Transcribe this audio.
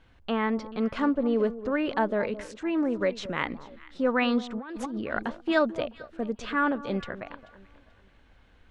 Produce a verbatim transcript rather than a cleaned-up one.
And, in company with three other extremely rich men, he arranged once a year a field day for the town of Intervale.